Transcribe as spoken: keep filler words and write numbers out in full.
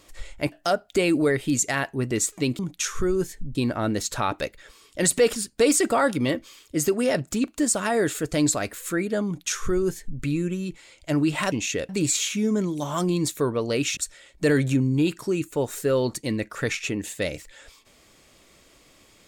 and update where he's at with his thinking, truth being on this topic. And his basic argument is that we have deep desires for things like freedom, truth, beauty, and we have these human longings for relationships that are uniquely fulfilled in the Christian faith.